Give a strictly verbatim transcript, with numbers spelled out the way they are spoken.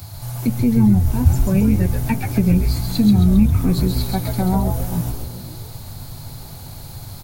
It is on a pathway that activates tumor necrosis factor alpha.